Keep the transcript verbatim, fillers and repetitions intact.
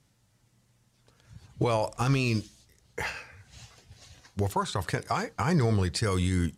Well, I mean, well, first off, can, I, I normally tell you